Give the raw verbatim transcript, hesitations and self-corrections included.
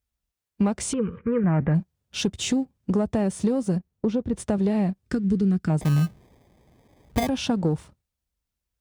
«Максим, не надо!» – шепчу, глотая слезы, уже представляя, как буду наказана. Пара шагов.